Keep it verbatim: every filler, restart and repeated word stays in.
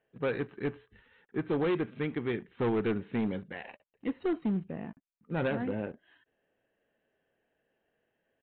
but it's it's it's a way to think of it so it doesn't seem as bad. It still seems bad. Not as right? bad.